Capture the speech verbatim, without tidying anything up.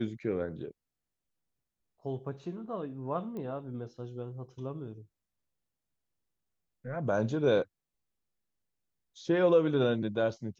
gözüküyor bence. Kolpaçino da var mı ya bir mesaj, ben hatırlamıyorum. Ya bence de şey olabilir hani dersin